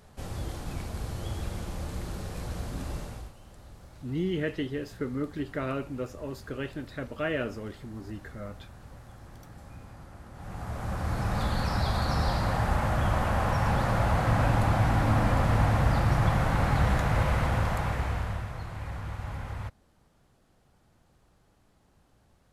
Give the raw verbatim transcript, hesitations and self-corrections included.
Nie hätte ich es für möglich gehalten, dass ausgerechnet Herr Breyer solche Musik hört.